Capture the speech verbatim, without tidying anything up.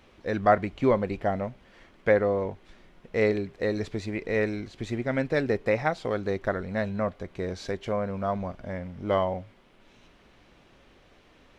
el barbecue americano, pero el, el, especi el específicamente el de Texas o el de Carolina del Norte, que es hecho en un ahumado, en lo